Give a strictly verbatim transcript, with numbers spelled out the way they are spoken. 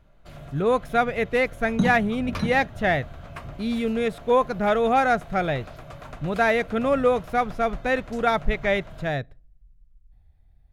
लोकसभ एतेक संज्ञाहीन किएक छथि? ई यूनेस्कोक धरोहर स्थल अछि, मुदा एखनो लोकसभ सबतरि कूड़ा फेकैत छथि।